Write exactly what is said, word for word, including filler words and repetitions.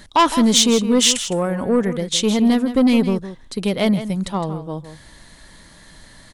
often as she had wished for and ordered it, she had never been able to get anything tolerable.